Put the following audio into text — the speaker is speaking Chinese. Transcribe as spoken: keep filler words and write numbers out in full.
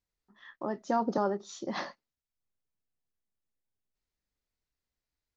我交不交得起？